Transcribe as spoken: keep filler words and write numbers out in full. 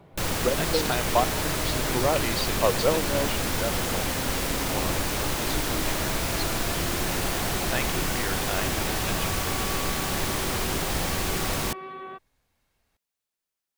Next time, boxers and karate. So oh, well, well, definitely. Thank you for your time and attention.